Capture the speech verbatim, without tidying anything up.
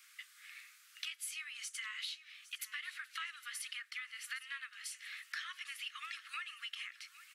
Get serious, Dash. It's better for five of us to get through this than none of us. Coughing is the only warning we get.